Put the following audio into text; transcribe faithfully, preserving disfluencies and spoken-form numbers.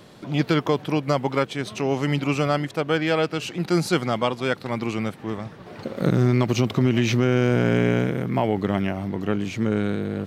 Nie tylko trudna, bo gracie z czołowymi drużynami w tabeli, ale też intensywna bardzo. Jak to na drużynę wpływa? Na początku mieliśmy mało grania, bo graliśmy